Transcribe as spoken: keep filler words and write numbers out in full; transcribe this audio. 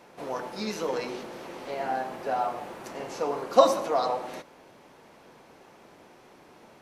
more easily. And, um, and so when we close the throttle,